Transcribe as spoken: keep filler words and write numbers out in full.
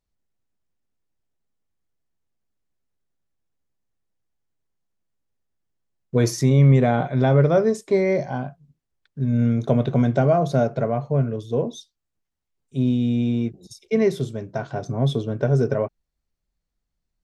Pues sí, mira, la verdad es que, ah, mm, como te comentaba, o sea, trabajo en los dos y sí tiene sus ventajas, ¿no? Sus ventajas de trabajo.